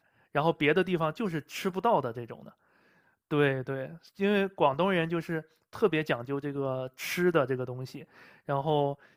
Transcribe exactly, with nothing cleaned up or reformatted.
然后别的地方就是吃不到的这种的。对对，因为广东人就是特别讲究这个吃的这个东西，然后